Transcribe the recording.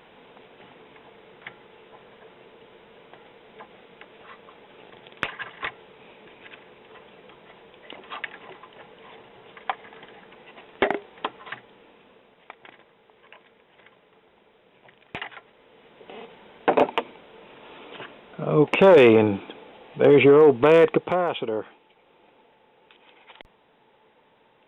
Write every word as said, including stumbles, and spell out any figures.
Okay, and there's your old bad capacitor.